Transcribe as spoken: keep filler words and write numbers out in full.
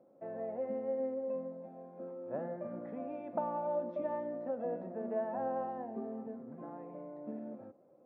Then creep out gentle into the dead of night.